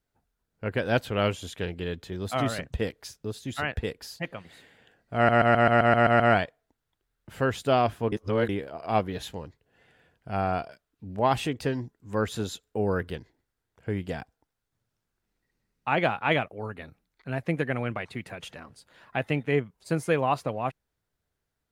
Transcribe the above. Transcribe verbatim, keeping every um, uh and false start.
Okay, that's what I was just going to get into. Let's all do right. some picks. Let's do some right. picks. Pick 'em. All right, all right, all right, all right. First off, we'll get the obvious one. Uh, Washington versus Oregon. Who you got? I got I got Oregon, and I think they're going to win by two touchdowns. I think they've since they lost to Washington,